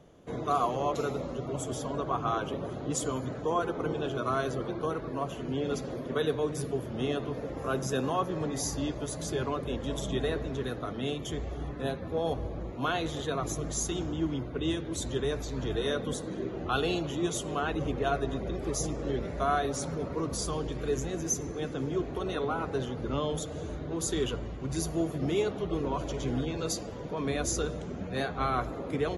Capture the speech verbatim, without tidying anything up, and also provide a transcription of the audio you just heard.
A obra de construção da barragem. Isso é uma vitória para Minas Gerais, uma vitória para o norte de Minas, que vai levar o desenvolvimento para dezenove municípios que serão atendidos direta e indiretamente, é, com mais de geração de cem mil empregos diretos e indiretos. Além disso, uma área irrigada de trinta e cinco mil hectares, com produção de trezentas e cinquenta mil toneladas de grãos. Ou seja, o desenvolvimento do norte de Minas começa é, a criar um